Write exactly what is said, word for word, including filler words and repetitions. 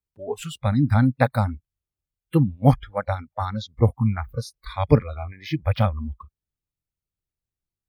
بہٕ اوسُس پنٕنۍ دند ٹکان تہٕ مۄٹھ وٹان پانس برونٛہہ کُن نفرس تھاپٕر لگاونہٕ نش بچاونہٕ مۄکھٕ۔